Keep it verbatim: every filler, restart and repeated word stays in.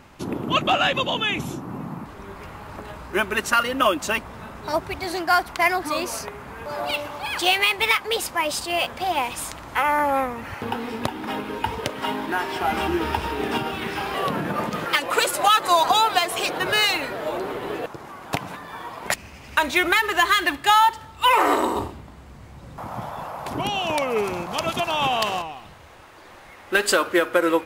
Unbelievable, miss! Remember Italian ninety? Hope it doesn't go to penalties. Do you remember that miss by Stuart Pearce? Oh. And Chris Waddle almost hit the moon. And do you remember the hand of God? Oh. Goal! Maradona! Let's hope you have better luck